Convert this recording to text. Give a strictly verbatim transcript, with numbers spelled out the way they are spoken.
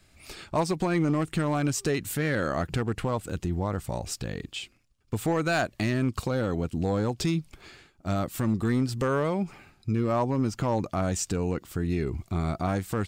Also playing the North Carolina State Fair, October twelfth at the Waterfall Stage. Before that, Ann Claire with Loyalty uh, from Greensboro. New album is called I Still Look For You. Uh, I first